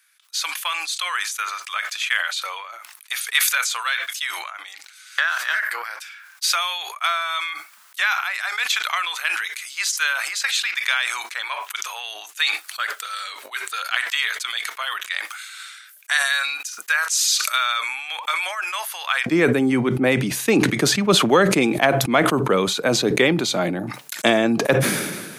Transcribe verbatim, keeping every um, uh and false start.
some fun stories that I'd like to share. So uh, if if that's all right with you, I mean... Yeah, yeah, go ahead. So, um, yeah, I, I mentioned Arnold Hendrik. He's the he's actually the guy who came up with the whole thing, like the with the idea to make a pirate game. And that's uh, mo- a more novel idea than you would maybe think, because he was working at Microprose as a game designer. And at